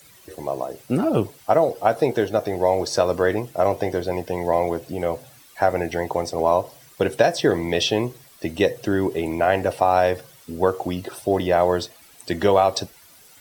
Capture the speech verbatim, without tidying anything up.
for my life. No, I don't. I think there's nothing wrong with celebrating. I don't think there's anything wrong with, you know, having a drink once in a while. But if that's your mission, to get through a nine to five work week, forty hours, to go out to